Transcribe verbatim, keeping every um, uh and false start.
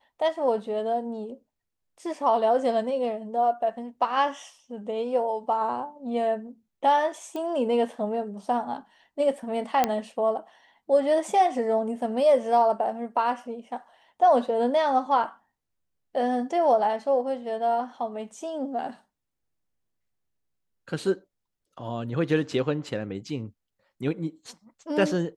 但是我觉得你至少了解了那个人的百分之八十得有吧，也当然心理那个层面不算啊，那个层面太难说了。我觉得现实中你怎么也知道了百分之八十以上，但我觉得那样的话，嗯，对我来说我会觉得好没劲啊。可是哦，你会觉得结婚起来没劲，你你，但嗯，是